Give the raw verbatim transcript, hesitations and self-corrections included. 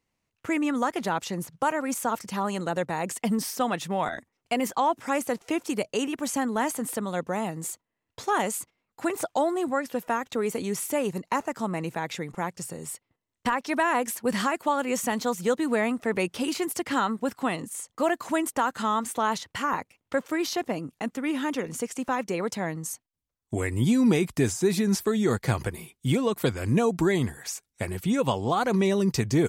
premium luggage options, buttery soft Italian leather bags, and so much more. And is all priced at fifty to eighty percent less than similar brands. Plus, Quince only works with factories that use safe and ethical manufacturing practices. Pack your bags with high-quality essentials you'll be wearing for vacations to come with Quince. Go to quince.com slash pack for free shipping and three sixty-five day returns. When you make decisions for your company, you look for the no-brainers. And if you have a lot of mailing to do,